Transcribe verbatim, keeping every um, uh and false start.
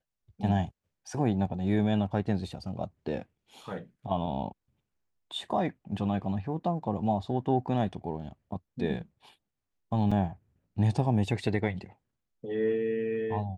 ってない。すごいなんかね、有名な回転寿司屋さんがあって、はい。あの、近いんじゃないかな、ひょうたんからまあ相当遠くないところにあっうん。て、あのね、ネタがめちゃくちゃでかいんだよ。えあの、